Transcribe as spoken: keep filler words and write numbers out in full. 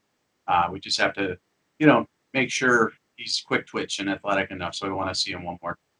Uh, we just have to, you know, make sure he's quick twitch and athletic enough. So we want to see him one more